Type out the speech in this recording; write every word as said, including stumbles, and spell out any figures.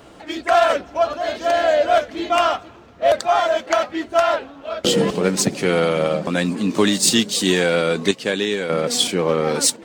Le problème, c'est qu'on a une, une politique qui est euh, décalée euh, sur euh,